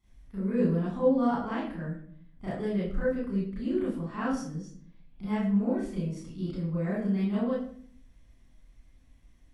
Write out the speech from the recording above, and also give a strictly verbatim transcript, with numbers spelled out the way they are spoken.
Guru and a whole lot like her that live in perfectly beautiful houses and have more things to eat and wear than they know what